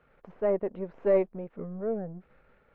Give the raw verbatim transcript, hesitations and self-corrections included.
to say that you've saved me from ruin.